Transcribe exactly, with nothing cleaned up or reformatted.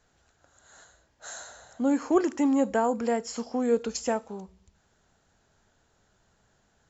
ну и хули ты мне дал блядь сухую эту всякую